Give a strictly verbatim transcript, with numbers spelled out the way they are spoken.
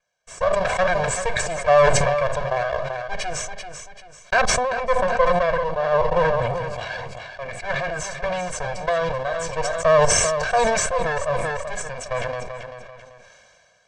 seven hundred sixty thousand cuts a mile, which is, which is, which is absolutely different than a nautical mile or a nautical mile. And if your head is spinning so is mine, and that's just a tiny sliver of this distance measurement.